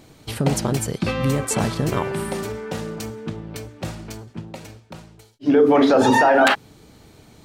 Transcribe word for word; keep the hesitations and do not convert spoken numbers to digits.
fünfundzwanzig. Wir zeichnen auf. Glückwunsch, das ist deiner.